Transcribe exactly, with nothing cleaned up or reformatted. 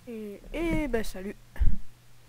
Et, et bah salut.